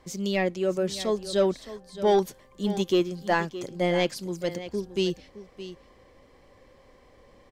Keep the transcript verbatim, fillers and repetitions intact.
is near the oversold zone, both indicating that the next movement could be